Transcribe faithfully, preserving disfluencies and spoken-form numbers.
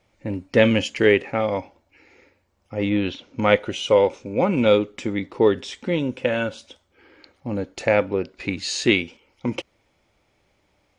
and demonstrate how I use Microsoft OneNote to record screencast on a tablet P C. I'm